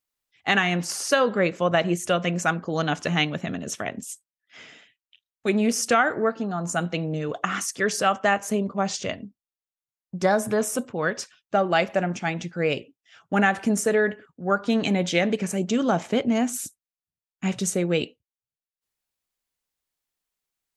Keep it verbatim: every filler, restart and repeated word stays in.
And I am so grateful that he still thinks I'm cool enough to hang with him and his friends. When you start working on something new, ask yourself that same question. Does this support the life that I'm trying to create? When I've considered working in a gym, because I do love fitness, I have to say, wait,